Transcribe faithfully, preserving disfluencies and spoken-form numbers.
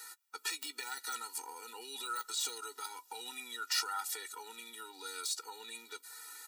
a piggyback on a, an older episode about owning your traffic, owning your list, owning the